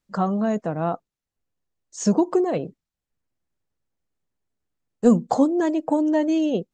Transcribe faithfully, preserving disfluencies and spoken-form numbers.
考えたら、すごくない？うん、こんなにこんなに